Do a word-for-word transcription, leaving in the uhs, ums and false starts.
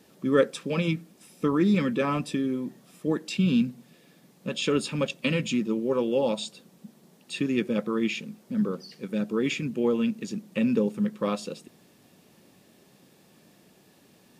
we were at twenty-three and we're down to fourteen. That showed us how much energy the water lost to the evaporation. Remember, evaporation boiling is an endothermic process.